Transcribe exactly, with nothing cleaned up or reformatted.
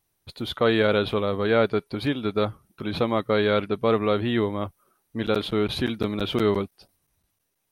Astus kai ääres oleva jää tõttu silduda, tuli sama kai äärde parvlaev Hiiumaa, millel sujus sildumine sujuvalt.